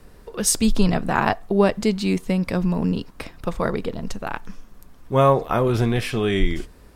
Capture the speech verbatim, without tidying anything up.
speaking of that, what did you think of Monique before we get into that? Well, I was initially